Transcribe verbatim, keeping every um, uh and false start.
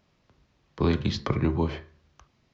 плейлист про любовь